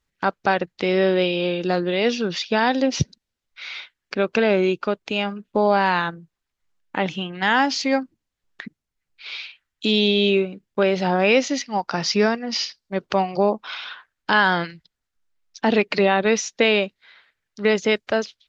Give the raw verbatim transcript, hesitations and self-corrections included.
Aparte de las redes sociales, creo que le dedico tiempo a, al gimnasio y pues a veces, en ocasiones, me pongo a, a recrear este recetas